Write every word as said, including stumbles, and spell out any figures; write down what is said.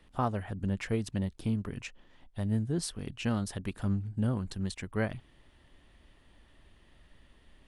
father had been a tradesman at Cambridge, and in this way Jones had become known to Mister Gray.